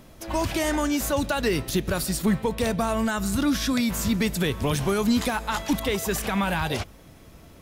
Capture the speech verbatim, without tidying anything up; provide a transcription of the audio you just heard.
Pokémoni jsou tady! Připrav si svůj pokéball na vzrušující bitvy. Vlož bojovníka a utkej se s kamarády.